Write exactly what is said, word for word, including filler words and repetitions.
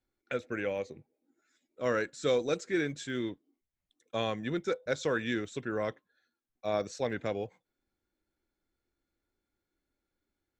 That's pretty awesome. All right, so let's get into. Um, you went to S R U, Slippery Rock, uh, the Slimy Pebble.